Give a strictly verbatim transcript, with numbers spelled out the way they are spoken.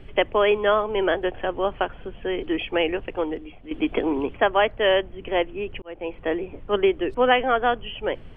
C'était pas énormément de savoir faire sur ces deux chemins-là, fait qu'on a décidé de déterminer. Ça va être euh, du gravier qui va être installé pour les deux, pour la grandeur du chemin.